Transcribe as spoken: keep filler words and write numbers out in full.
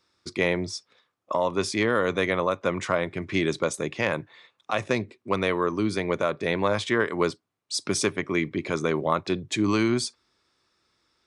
games all of this year, or are they going to let them try and compete as best they can? I think when they were losing without Dame last year, it was specifically because they wanted to lose.